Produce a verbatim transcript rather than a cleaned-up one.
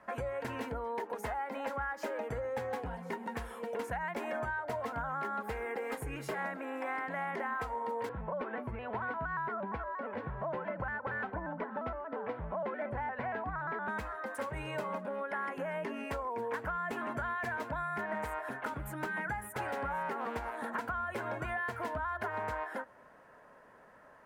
ayé yìí o kò sẹ́ni wá ṣeré, kò sẹ́ni wá wòran fèrè síṣẹ́ mi ẹlẹ́dàá o. O lè sìn wọ́n wá o, o lè gbàgbà kú, o lè tẹ̀lé wọn torí ogun láyé yìí o. I call you God of wonders, come to my rescue. I call you miracle worker.